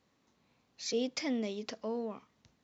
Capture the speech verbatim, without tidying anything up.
She turned it over.